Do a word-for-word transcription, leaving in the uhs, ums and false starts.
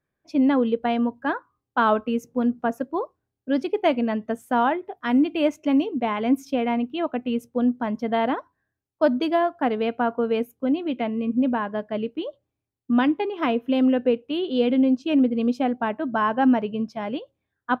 చిన్న ఉల్లిపాయ ముక్క, పావు టీ స్పూన్ పసుపు, రుచికి తగినంత సాల్ట్, అన్ని టేస్ట్‌లని బ్యాలెన్స్ చేయడానికి ఒక టీ స్పూన్ పంచదార, కొద్దిగా కరివేపాకు వేసుకొని వీటన్నింటిని బాగా కలిపి మంటని హై ఫ్లేమ్‌లో పెట్టి ఏడు నుంచి ఎనిమిది నిమిషాల పాటు బాగా మరిగించాలి.